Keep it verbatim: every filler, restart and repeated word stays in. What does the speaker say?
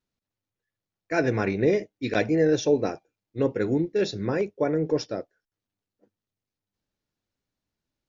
Ca de mariner i gallina de soldat, no preguntes mai quant han costat.